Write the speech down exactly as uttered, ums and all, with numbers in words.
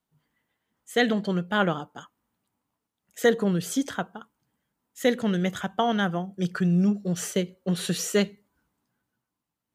celles dont on ne parlera pas, celles qu'on ne citera pas, celles qu'on ne mettra pas en avant, mais que nous, on sait, on se sait.